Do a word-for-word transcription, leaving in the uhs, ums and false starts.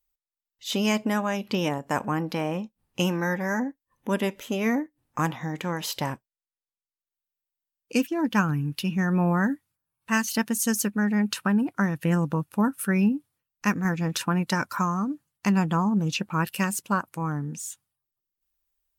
She had no idea that one day a murderer would appear on her doorstep. If you're dying to hear more, past episodes of Murder in twenty are available for free at murder in twenty dot com and on all major podcast platforms.